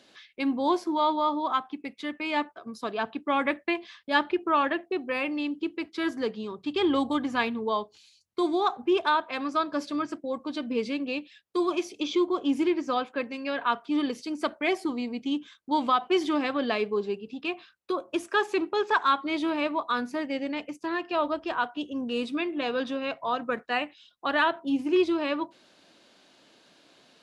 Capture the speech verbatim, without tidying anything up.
Emboss हुआ हुआ हो आपकी पिक्चर पे या सॉरी आपकी प्रोडक्ट पे, या आपकी प्रोडक्ट पे ब्रांड नेम की पिक्चर्स लगी हो, ठीक है, लोगो डिजाइन हुआ हो, तो वो भी आप Amazon कस्टमर सपोर्ट को जब भेजेंगे तो वो इस इशू को इजीली रिजॉल्व कर देंगे और आपकी जो लिस्टिंग सप्रेस हुई हुई थी वो वापस जो है वो लाइव हो जाएगी, ठीक है। तो इसका सिंपल सा आपने जो है वो आंसर दे देना है। इस तरह क्या होगा कि आपकी इंगेजमेंट लेवल जो है और बढ़ता है और आप इजीली जो है वो